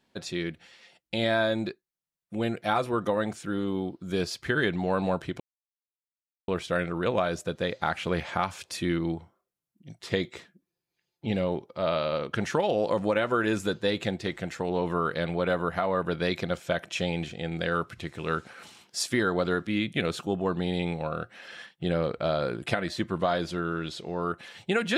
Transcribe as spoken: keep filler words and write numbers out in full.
attitude. And when, as we're going through this period, more and more people are starting to realize that they actually have to take, you know, uh, control of whatever it is that they can take control over, and whatever, however they can affect change in their particular sphere, whether it be, you know, school board meeting or, you know, uh, county supervisors, or, you know, just